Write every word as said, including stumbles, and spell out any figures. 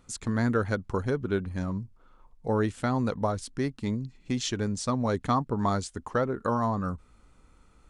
his commander had prohibited him, or he found that by speaking he should in some way compromise the credit or honor.